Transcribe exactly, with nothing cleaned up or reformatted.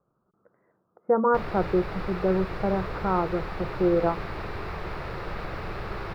Zia Marta ha detto che devo stare a casa stasera.